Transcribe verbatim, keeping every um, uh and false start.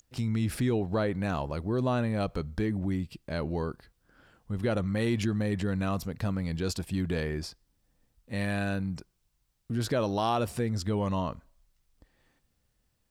making me feel right now. Like, we're lining up a big week at work. We've got a major, major announcement coming in just a few days. And we've just got a lot of things going on.